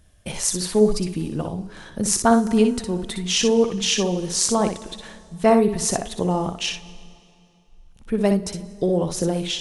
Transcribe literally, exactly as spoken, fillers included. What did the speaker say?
This was forty feet long and spanned the interval between shore and shore with a slight but very perceptible arch, preventing all oscillation.